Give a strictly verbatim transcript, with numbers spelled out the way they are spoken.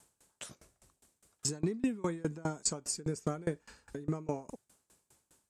Zanimljivo je da sad s jedne strane imamo